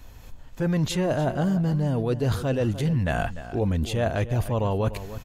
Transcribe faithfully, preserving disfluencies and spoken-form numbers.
فمن شاء آمن ودخل الجنة، ومن شاء كفر وكفر.